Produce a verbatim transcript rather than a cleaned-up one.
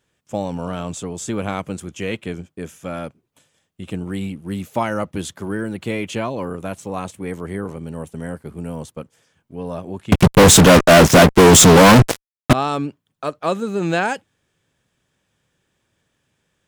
follow him around. So we'll see what happens with Jake if if uh, he can re re fire up his career in the K H L, or that's the last we ever hear of him in North America. Who knows? But we'll uh, we'll keep posted as that goes along. Um, other than that.